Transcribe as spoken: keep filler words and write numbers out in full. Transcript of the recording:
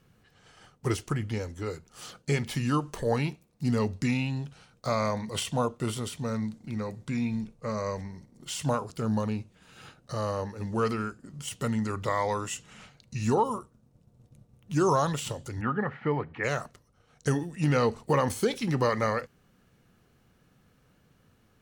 but it's pretty damn good. And to your point, you know, being um, a smart businessman, you know, being um, smart with their money um, and where they're spending their dollars, you're you're onto something. You're going to fill a gap. And, you know, what I'm thinking about now,